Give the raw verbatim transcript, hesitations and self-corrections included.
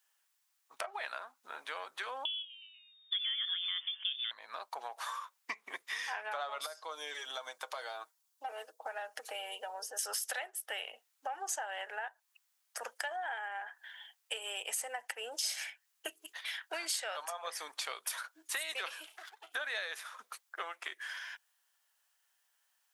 Está buena. Yo, yo, ¿no? Como para verla con el, la mente apagada. Acuérdate de, digamos, esos trends de vamos a verla por cada eh, escena cringe. Un shot. Tomamos un shot. Sí, sí. Yo, yo haría eso. Como que